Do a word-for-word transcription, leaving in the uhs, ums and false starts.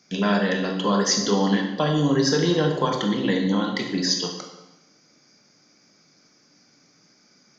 L'area e l'attuale Sidone paiono risalire al quarto millennio avanti Cristo.